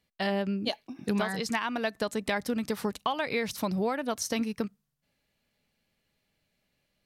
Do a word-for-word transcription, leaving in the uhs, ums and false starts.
Um, ja, doe maar. Dat is namelijk dat ik daar toen ik er voor het allereerst van hoorde, dat is denk ik een